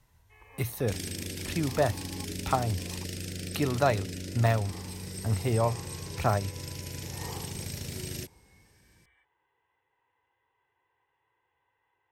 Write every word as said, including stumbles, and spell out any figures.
Uthr, rhywbeth, paent, gulddail, mewn, angheuol, rhai.